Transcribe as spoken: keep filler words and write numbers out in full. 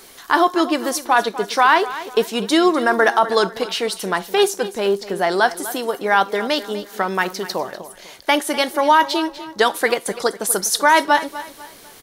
I hope you'll give this project a try. If you do, remember to upload pictures to my Facebook page because I love to see what you're out there making from my tutorials. Thanks again for watching. Don't forget to click the subscribe button.